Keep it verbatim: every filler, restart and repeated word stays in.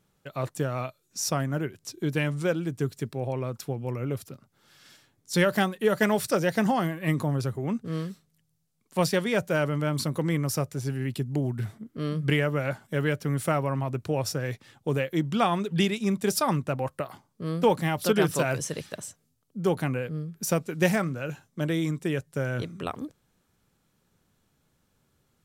att jag signar ut. Utan jag är väldigt duktig på att hålla två bollar i luften. Så jag kan, jag kan oftast, jag kan ha en, en konversation. Mm. Fast jag vet även vem som kom in och satte sig vid vilket bord mm. bredvid. Jag vet ungefär vad de hade på sig. Och det, ibland blir det intressant där borta. Mm. Då kan jag absolut då kan så här, riktas. Då kan det, mm. så att det händer. Men det är inte jätte... Ibland.